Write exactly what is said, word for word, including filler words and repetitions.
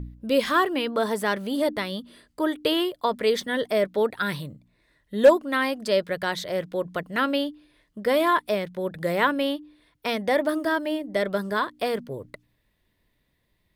बिहार में ॿ हज़ार वीह ताईं कुल टे ऑपरेशनल एयरपोर्ट आहिनि, लोकनायक जयप्रकाश एयरपोर्ट पटना में, गया एयरपोर्ट गया में ऐं दरभंगा में दरभंगा एयरपोर्ट।